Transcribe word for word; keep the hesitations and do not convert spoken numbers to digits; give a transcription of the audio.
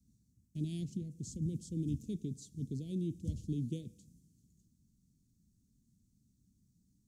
and I actually have to submit so many tickets because I need to actually get